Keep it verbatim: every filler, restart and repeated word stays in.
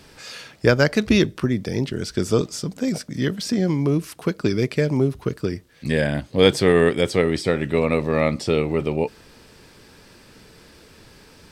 Yeah, that could be pretty dangerous because some things, you ever see them move quickly? They can move quickly. Yeah, well, that's where that's why we started going over onto where the